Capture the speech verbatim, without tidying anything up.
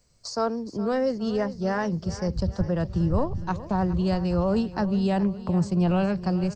Son nueve días ya en que se ha hecho este operativo. Hasta el día de hoy habían, como señaló la alcaldesa,